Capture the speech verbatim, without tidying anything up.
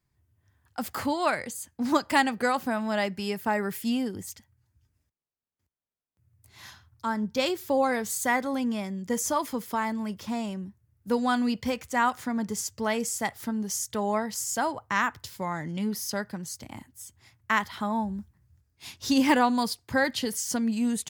Of course. What kind of girlfriend would I be if I refused? On day four of settling in, the sofa finally came. The one we picked out from a display set from the store, so apt for our new circumstance. At home. He had almost purchased some used